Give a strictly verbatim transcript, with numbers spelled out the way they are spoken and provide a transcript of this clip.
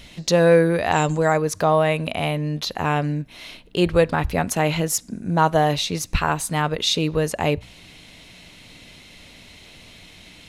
do um, where I was going, and um, Edward, my fiance, his mother, she's passed now, but she was a